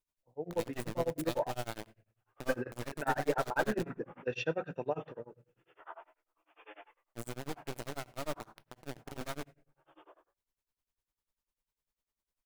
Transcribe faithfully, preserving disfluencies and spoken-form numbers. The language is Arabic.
هو بيقع بيقع. ده ده ده يا معلم، ده ده الشبكة طلعت تراب.